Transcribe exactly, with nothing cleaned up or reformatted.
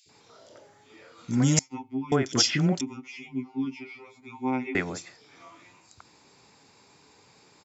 Мне с тобой почему ты вообще не хочешь разговаривать?